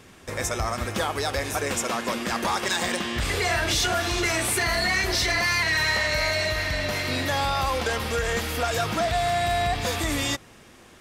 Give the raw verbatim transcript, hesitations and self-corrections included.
It's a lot of the car we have been this and I got me a park in a head. Them shouldn't be selling shit. Now them brain fly away.